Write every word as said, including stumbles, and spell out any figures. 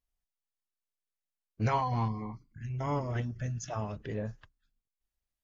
No, no, è impensabile.